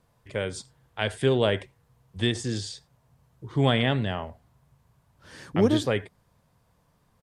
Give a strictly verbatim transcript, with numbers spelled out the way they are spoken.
because I feel like this is who I am now. I'm what just is, like